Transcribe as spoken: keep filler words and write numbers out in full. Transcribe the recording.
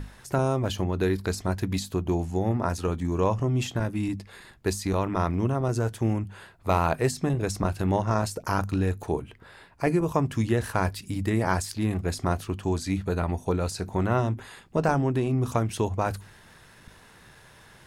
هستم و شما دارید قسمت بیست و دوم از رادیو راه رو میشنوید. بسیار ممنونم ازتون و اسم این قسمت ما هست عقل کل. اگه بخوام توی یه خط ایده اصلی این قسمت رو توضیح بدم و خلاصه کنم، ما در مورد این میخوایم صحبت